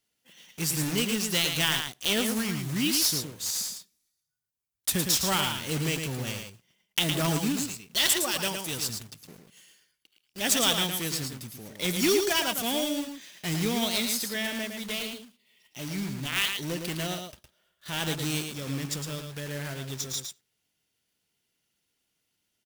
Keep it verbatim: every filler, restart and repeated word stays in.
is the niggas that got every resource to try and make a way and don't use it. That's who I don't feel sympathy for. That's who I don't feel sympathy for. If you got a phone and you're on Instagram every day and you not looking up how to get your mental health better, how to get your